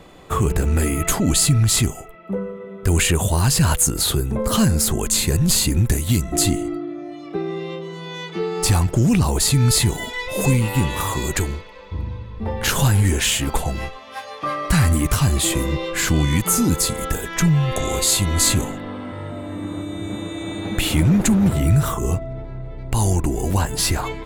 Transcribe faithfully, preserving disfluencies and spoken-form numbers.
刻的每处星宿，都是华夏子孙探索前行的印记。将古老星宿辉映河中，穿越时空，带你探寻属于自己的中国星宿。瓶中银河，包罗万象。